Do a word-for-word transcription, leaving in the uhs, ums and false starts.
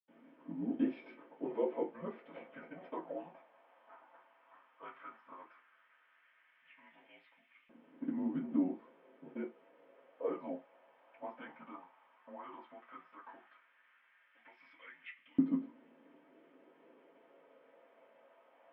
Nicht? Und war verblüfft im Hintergrund. Ein Fenster hat. Ich nur so rausguckt. Immer Window. Ja. Also, was denkt ihr denn, woher das Wort Fenster kommt? Und was es eigentlich bedeutet?